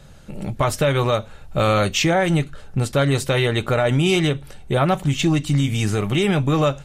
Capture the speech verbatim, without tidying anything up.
поставила э, чайник, на столе стояли карамели, и она включила телевизор. Время было